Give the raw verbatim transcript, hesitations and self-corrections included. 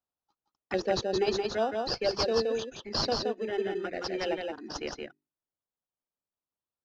Es desconeix, però, si el seu ús és segur durant l'embaràs i la lactància.